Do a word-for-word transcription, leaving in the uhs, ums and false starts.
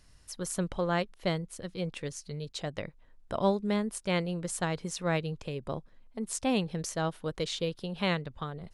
with some polite fence of interest in each other, the old man standing beside his writing-table and staying himself with a shaking hand upon it.